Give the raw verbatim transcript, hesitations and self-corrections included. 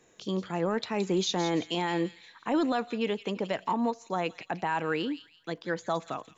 prioritization. And I would love for you to think of it almost like a battery, like your cell phone.